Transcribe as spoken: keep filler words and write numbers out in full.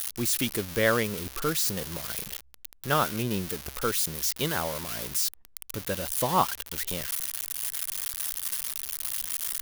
we speak of bearing a person in mind, not meaning that the person is in our minds, but that a thought of him